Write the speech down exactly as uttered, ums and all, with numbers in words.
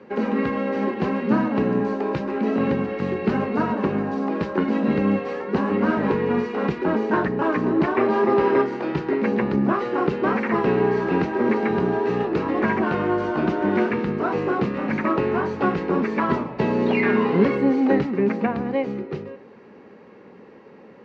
Listen, everybody.